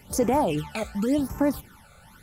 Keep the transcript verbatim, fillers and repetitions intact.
Today at Live Perfect.